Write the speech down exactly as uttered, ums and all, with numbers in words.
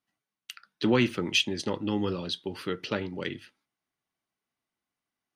The wave function is not normalizable for a plane wave.